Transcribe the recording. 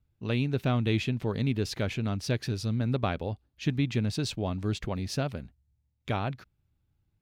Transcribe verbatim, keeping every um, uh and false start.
Laying the foundation for any discussion on sexism in the Bible should be Genesis one, verse twenty-seven. God